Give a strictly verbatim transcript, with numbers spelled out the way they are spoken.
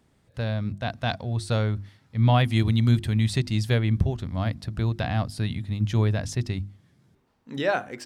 Um, that that also, in my view, when you move to a new city, is very important, right? To build that out so that you can enjoy that city. Yeah,